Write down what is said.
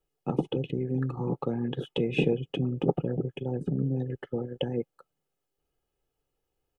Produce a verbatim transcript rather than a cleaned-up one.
After leaving Hawkeye and Stacia returned to private life in Maladroit, Ike.